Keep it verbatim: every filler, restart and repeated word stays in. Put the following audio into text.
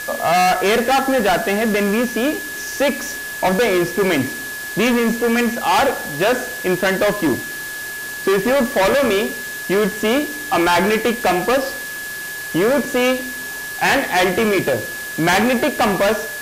Aircraft में जाते हैं, then we C six of the instruments. These instruments are just in front of you. So if you would follow me, you would see a magnetic compass, you would see an altimeter. Magnetic compass